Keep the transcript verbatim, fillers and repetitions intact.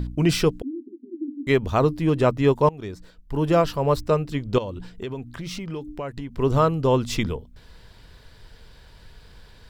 উনিশশো ভারতীয় জাতীয় কংগ্রেস, প্রজা সমাজতান্ত্রিক দল এবং কৃষি লোক পার্টি প্রধান দল ছিল।